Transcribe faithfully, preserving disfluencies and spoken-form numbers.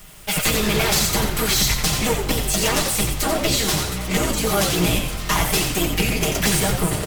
Style ménage dans le bouche, l'eau pétillante c'est tous les jours. L'eau du robinet avec des bulles et prises en goût.